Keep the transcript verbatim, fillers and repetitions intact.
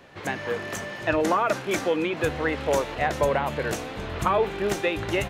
And a lot of people need this resource at Boat Outfitters. How do they get